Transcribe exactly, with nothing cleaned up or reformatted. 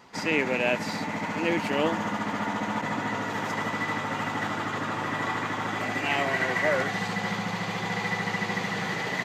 See, but that's neutral. Now in reverse.